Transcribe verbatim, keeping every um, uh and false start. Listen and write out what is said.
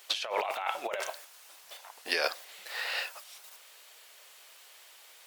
show like that, whatever. Yeah.